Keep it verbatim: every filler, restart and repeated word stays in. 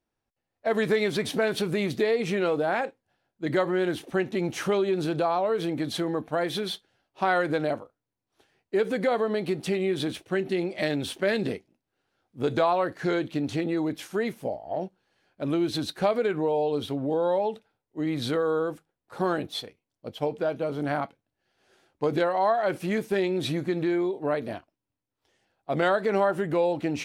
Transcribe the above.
Everything is expensive these days, you know that. The government is printing trillions of dollars and consumer prices higher than ever. If the government continues its printing and spending, the dollar could continue its free fall and lose its coveted role as the world reserve currency. Let's hope that doesn't happen. But there are a few things you can do right now. American Hartford Gold can